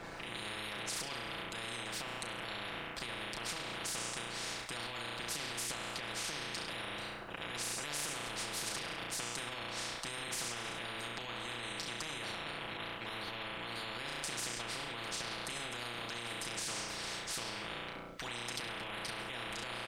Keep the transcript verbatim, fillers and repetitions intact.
politikerna bara kan ändra